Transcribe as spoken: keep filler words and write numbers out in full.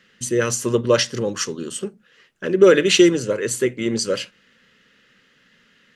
kimseye hastalığı bulaştırmamış oluyorsun. Hani böyle bir şeyimiz var, esnekliğimiz var.